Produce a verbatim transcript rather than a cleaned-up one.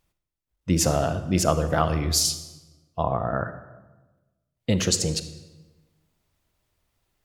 these uh, these other values are interesting